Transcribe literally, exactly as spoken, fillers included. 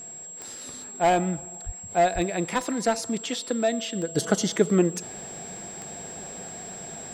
Um, uh, and, and Catherine's asked me just to mention that the Scottish Government